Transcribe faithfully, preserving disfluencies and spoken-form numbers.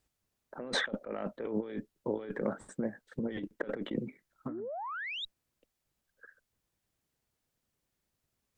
楽しかったなって覚え、覚えてますね。その行った時に。